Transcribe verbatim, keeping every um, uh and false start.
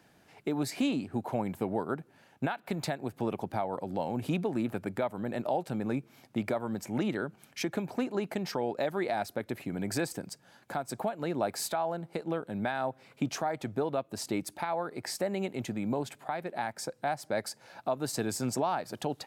It was he who coined the word. Not content with political power alone, he believed that the government, and ultimately the government's leader, should completely control every aspect of human existence. Consequently, like Stalin, Hitler, and Mao, he tried to build up the state's power, extending it into the most private aspects of the citizens' lives. A